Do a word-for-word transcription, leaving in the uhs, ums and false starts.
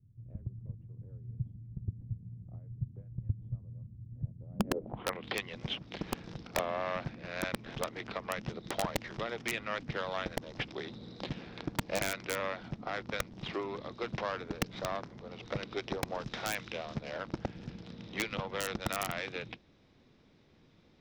agricultural areas. I've been in some of them, and I have some opinions. Uh, and let me come right to the point. You're going to be in North Carolina next week, and uh, I've been through a good part of the South. I'm going to spend a good deal more time down there. You know better than I that